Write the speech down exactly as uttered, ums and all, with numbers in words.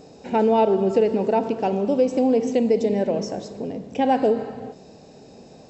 Anuarul Muzeului Etnografic al Moldovei este unul extrem de generos, aș spune. Chiar dacă